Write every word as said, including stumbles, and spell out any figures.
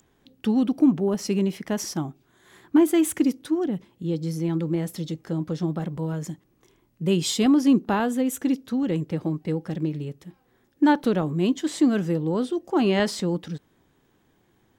Tudo com boa significação. Mas a escritura, ia dizendo o mestre de campo João Barbosa. Deixemos em paz a escritura, interrompeu o carmelita. Naturalmente o senhor Veloso conhece outros.